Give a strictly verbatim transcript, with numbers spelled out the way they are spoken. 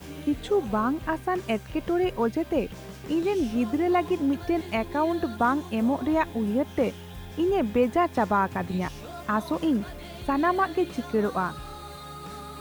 ᱠᱤᱪᱷᱩ ᱵᱟᱝ ᱟᱥᱟᱱ ᱮᱴᱠᱮᱴᱚᱬᱮ ᱚᱡᱮᱛᱮ ᱤᱧᱨᱮᱱ ᱜᱤᱫᱽᱨᱟᱹ ᱞᱟᱹᱜᱤᱫ ᱢᱤᱫᱴᱟᱝ ᱮᱠᱟᱣᱩᱱᱴ ᱵᱟᱝ ᱮᱢᱚᱜ ᱨᱮᱭᱟᱜ ᱩᱭᱦᱟᱹᱨᱛᱮ ᱤᱧᱮ ᱵᱮᱡᱟᱨ ᱪᱟᱵᱟ ᱟᱠᱟᱫᱤᱧᱟ ᱾ ᱟᱥᱚᱜ ᱤᱧ ᱥᱟᱱᱟᱢᱟᱜ ᱜᱮ ᱪᱤᱠᱟᱹᱲᱚᱜᱼᱟ ᱾